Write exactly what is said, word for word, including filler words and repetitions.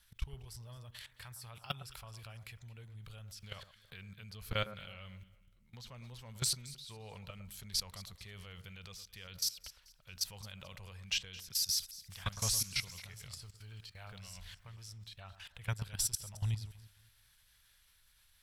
Tourbus und so, kannst du halt alles quasi reinkippen und irgendwie brennt. Ja, in, insofern ähm, muss man muss man wissen, so, und dann finde ich es auch ganz okay, weil wenn du das dir als als Wochenendauto hinstellst, ist es ja, Kosten schon okay. Das ist ja. nicht so wild, ja. Genau. Das, wir sind, ja, der ganze Rest ist dann auch nicht so